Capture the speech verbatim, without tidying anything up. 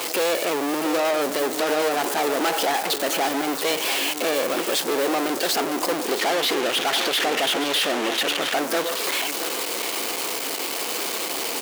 que el mundo del toro o de la tauromaquia especialmente eh, bueno, pues vive momentos también complicados y los gastos que hay que asumir son muchos. Por tanto,